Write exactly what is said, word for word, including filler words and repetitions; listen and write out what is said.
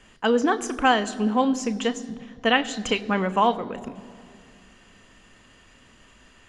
I was not surprised when Holmes suggested that I should take my revolver with me.